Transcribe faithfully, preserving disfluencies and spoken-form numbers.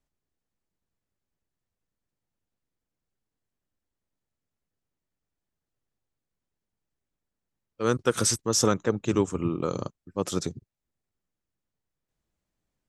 طب انت خسيت مثلا كام كيلو في ال- في الفترة دي؟